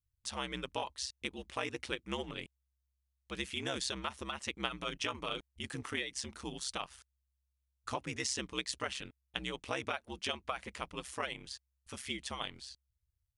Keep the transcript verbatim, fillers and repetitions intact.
time in the box, it will play the clip normally. But if you know some mathematic mambo jumbo, you can create some cool stuff. Copy this simple expression, and your playback will jump back a couple of frames, for few times.